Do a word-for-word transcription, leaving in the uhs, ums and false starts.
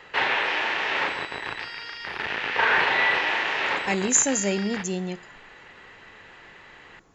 алиса займи денег